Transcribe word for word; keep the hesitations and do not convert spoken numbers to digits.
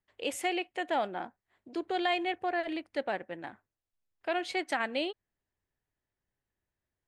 এসে লিখতে দাও না, দুটো লাইনের পর আর লিখতে পারবে না, কারণ সে জানেই